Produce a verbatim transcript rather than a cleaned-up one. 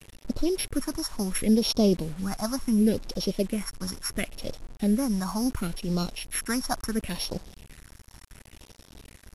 The prince put up his horse in the stable, where everything looked as if a guest was expected, and then the whole party marched straight up to the castle.